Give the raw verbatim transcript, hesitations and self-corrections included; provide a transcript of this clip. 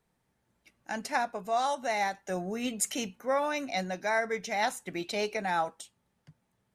On top of all that, the weeds keep growing and the garbage has to be taken out.